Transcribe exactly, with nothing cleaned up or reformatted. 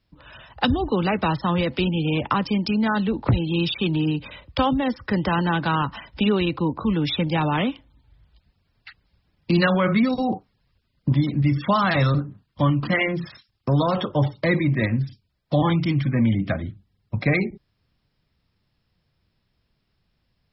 အမှုကိုလိုက်ပါဆောင်ရွက်ပေးနေတဲ့အာဂျင်တီးနားလူ့အခွင့်အရေးရှေ့နေ Thomas Quintana က ဗွီအိုအေ ကိုခုလိုရှင်းပြပါတယ်။ In our view, the the file contains a lot of evidence pointing to the military. Okay?